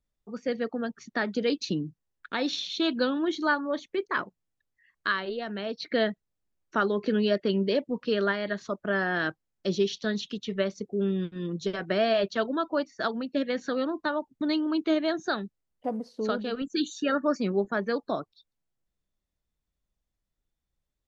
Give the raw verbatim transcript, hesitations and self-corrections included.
você ver como é que você tá direitinho. Aí chegamos lá no hospital. Aí a médica falou que não ia atender porque lá era só para gestante que tivesse com diabetes, alguma coisa, alguma intervenção. Eu não tava com nenhuma intervenção. Que Só que absurdo. eu insisti, ela falou assim, eu vou fazer o toque.